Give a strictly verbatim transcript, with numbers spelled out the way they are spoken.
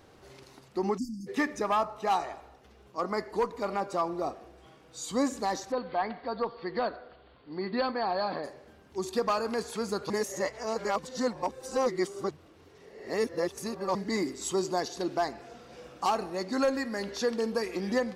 तो मुझे लिखित जवाब क्या आया, और मैं कोट करना चाहूंगा, स्विस नेशनल बैंक का जो फिगर मीडिया में आया है उसके बारे में Swiss Swiss national bank are regularly mentioned in the Indian